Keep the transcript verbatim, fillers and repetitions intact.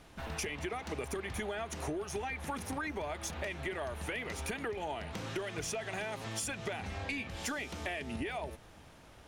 Change it up with a thirty-two ounce Coors Light for three bucks and get our famous tenderloin. During the second half, sit back, eat, drink, and yell.